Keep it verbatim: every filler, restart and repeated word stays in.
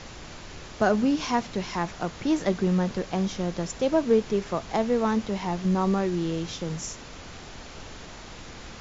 But we have to have a peace agreement to ensure the stability for everyone to have normal relations.